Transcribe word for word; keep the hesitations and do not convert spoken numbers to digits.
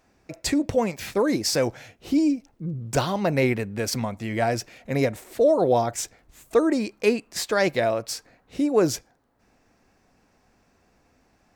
like two point three. So he dominated this month, you guys. And he had four walks, thirty-eight strikeouts. He was